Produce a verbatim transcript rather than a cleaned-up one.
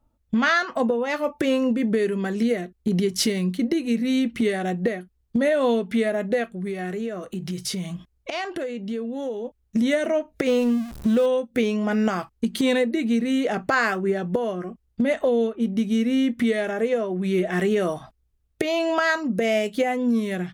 Man obeweko piny bedo malyet i dye ceng ki digiri pyera dek me o pyeradek wiye aryo i dye ceng ento i dye wor lyeto piny loo piny manok i kine digiri apar wiye aboro me o i digiri pyeraryo wiye aryo piny man ber ki anyira.